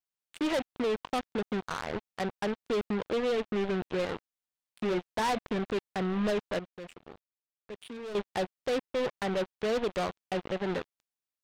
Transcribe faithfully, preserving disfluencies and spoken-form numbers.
She had smooth, cross-looking eyes, and unshaven, always moving ears. She was bad-tempered and most unsociable, but she was as faithful and as brave a dog as ever lived.